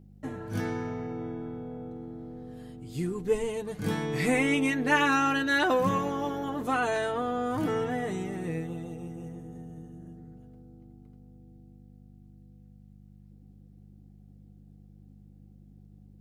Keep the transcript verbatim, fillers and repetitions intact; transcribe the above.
You've been hanging out in that old violin.